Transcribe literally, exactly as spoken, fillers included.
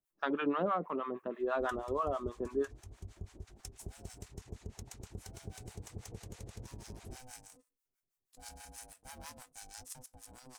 sangre nueva con la mentalidad ganadora, ¿me entendés?